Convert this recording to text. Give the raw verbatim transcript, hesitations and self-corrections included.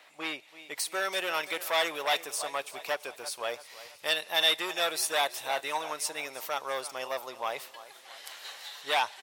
We experimented on Good Friday. We liked it so much we kept it this way. And, and I do notice that uh, the only one sitting in the front row is my lovely wife. Yeah.